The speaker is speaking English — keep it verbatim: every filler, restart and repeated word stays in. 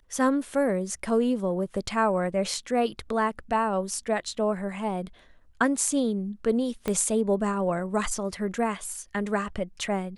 Some firs coeval with the tower, their straight black boughs stretched o'er her head. Unseen, beneath this sable bower, rustled her dress and rapid tread.